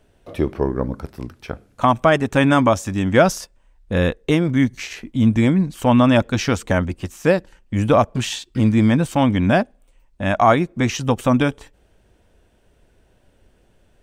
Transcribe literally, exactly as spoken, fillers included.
artıyor programa katıldıkça. Kampanya detayından bahsedeyim biraz. Ee, en büyük indirimin sonlarına yaklaşıyoruz Cambly Kids'e. yüzde altmış indirimlerinde son günler. Ee, aylık beş yüz doksan dört